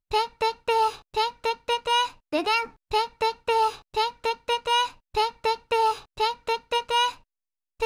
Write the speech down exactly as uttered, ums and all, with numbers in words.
てってって、てってってて、ででん、てってって、てってってて、てってって、てってってて、